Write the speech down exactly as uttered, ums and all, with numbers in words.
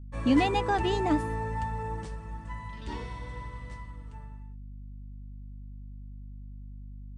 夢猫ヴィーナス。